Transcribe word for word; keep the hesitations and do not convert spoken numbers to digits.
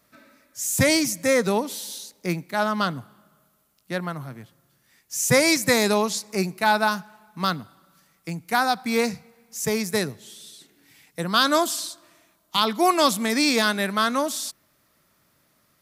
seis dedos en cada mano. ¿Qué, hermano Javier? Seis dedos en cada mano. En cada pie, seis dedos. Hermanos, algunos medían, hermanos,